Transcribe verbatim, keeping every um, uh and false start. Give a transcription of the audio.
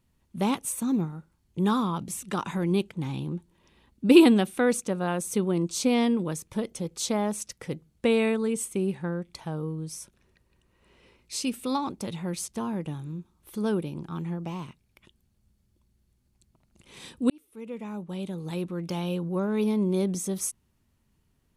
That summer, Nobbs got her nickname, being the first of us who, when chin was put to chest, could barely see her toes. She flaunted her stardom floating on her back. We frittered our way to Labor Day, worrying nibs of